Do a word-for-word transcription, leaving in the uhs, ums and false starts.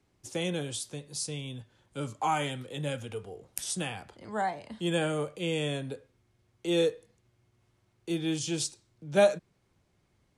Thanos th- scene of I am inevitable, snap. Right. You know, and it it is just that